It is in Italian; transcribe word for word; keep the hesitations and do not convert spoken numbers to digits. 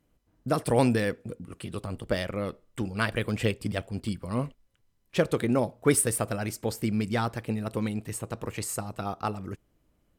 D'altronde, lo chiedo tanto per, tu non hai preconcetti di alcun tipo, no? Certo che no, questa è stata la risposta immediata che nella tua mente è stata processata alla velocità.